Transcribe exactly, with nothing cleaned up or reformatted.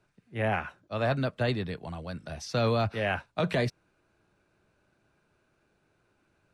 Yeah. Oh, they hadn't updated it when I went there. So, uh, yeah. Okay.